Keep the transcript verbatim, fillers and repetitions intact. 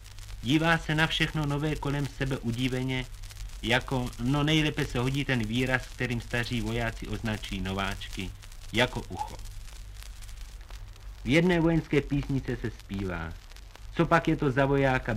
Dívá se na všechno nové kolem sebe udíveně, jako no nejlépe se hodí ten výraz, kterým staří vojáci označí nováčky, jako ucho. V jedné vojenské písnice se zpívá: co pak je to za vojáka